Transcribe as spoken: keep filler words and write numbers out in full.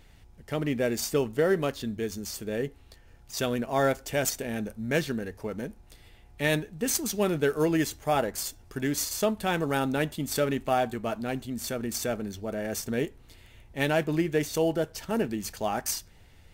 a company that is still very much in business today, selling R F test and measurement equipment. And this was one of their earliest products, produced sometime around nineteen seventy-five to about nineteen seventy-seven is what I estimate. And I believe they sold a ton of these clocks.